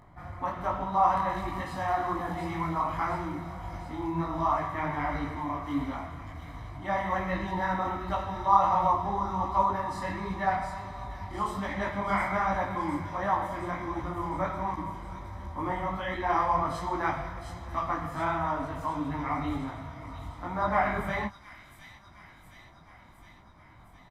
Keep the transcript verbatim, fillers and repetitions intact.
واتقوا الله الذي تساءلون به والأرحام إن الله كان عليكم رقيبا. يا أيها الذين آمنوا اتقوا الله وقولوا قولا سديدا يصلح لكم أعمالكم ويغفر لكم ذنوبكم ومن يطع الله ورسوله فقد فاز فوزا عظيما. أما بعد فإن